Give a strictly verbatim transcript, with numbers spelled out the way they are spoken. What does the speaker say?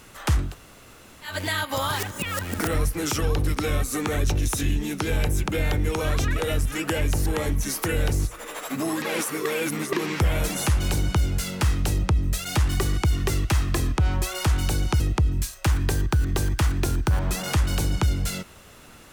Красный, желтый для заначки, синий для тебя, милашка. Раздвигай свой антистресс. Будь если лезь, дэнс.